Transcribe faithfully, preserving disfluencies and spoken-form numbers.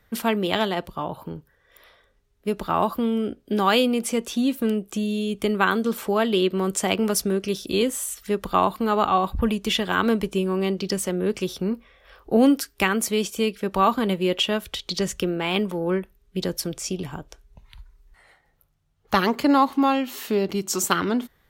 Fall mehrerlei brauchen. Wir brauchen neue Initiativen, die den Wandel vorleben und zeigen, was möglich ist. Wir brauchen aber auch politische Rahmenbedingungen, die das ermöglichen. Und ganz wichtig, wir brauchen eine Wirtschaft, die das Gemeinwohl wieder zum Ziel hat. Danke nochmal für die Zusammenfassung.